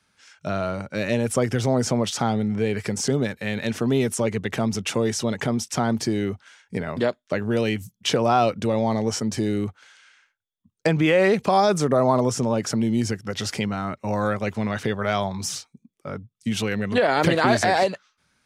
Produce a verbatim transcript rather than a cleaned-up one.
Uh, and it's like there's only so much time in the day to consume it. And and for me, it's like it becomes a choice when it comes time to, you know, yep. like really chill out. Do I want to listen to N B A pods or do I want to listen to like some new music that just came out or like one of my favorite albums? Uh, usually I'm going to Yeah, I mean, I, I,